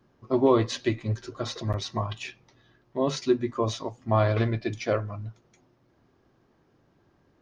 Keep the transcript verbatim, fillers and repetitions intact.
avoid speaking to customers much, mostly because of my limited German.